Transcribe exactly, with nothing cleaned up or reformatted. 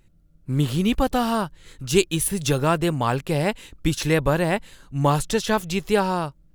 मिगी नेईं पता हा जे इस जगह दे मालकै पिछले ब'रै मास्टरशेफ जित्तेआ हा!